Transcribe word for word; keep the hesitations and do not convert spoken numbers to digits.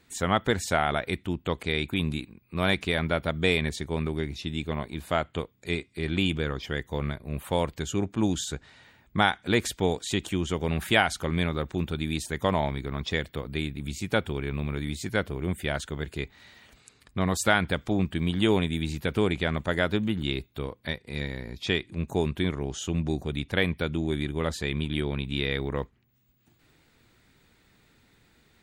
ma per Sala è tutto ok, quindi non è che è andata bene, secondo quelli che ci dicono, il Fatto è, è libero, cioè con un forte surplus, ma l'Expo si è chiuso con un fiasco, almeno dal punto di vista economico, non certo dei visitatori, il numero di visitatori, un fiasco perché nonostante appunto i milioni di visitatori che hanno pagato il biglietto, eh, eh, c'è un conto in rosso, un buco di trentadue virgola sei milioni di euro.